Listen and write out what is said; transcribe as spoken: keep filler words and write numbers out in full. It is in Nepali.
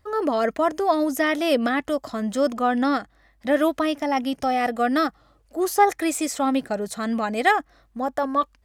भरपर्दो औजारले माटो खनजोत गर्न र रोपाइँका लागि तयार गर्न कुशल कृषि श्रमिकहरू छन् भनेर म त मक्क